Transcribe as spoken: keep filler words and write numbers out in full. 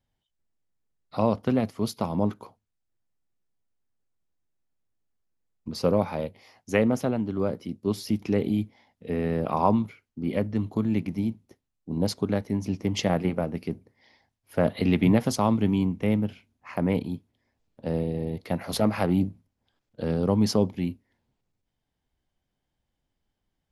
اه طلعت في وسط عمالقة بصراحة يعني. زي مثلا دلوقتي تبصي تلاقي آه عمرو بيقدم كل جديد، والناس كلها تنزل تمشي عليه بعد كده. فاللي بينافس عمرو مين؟ تامر حماقي، آه كان حسام حبيب، آه رامي صبري.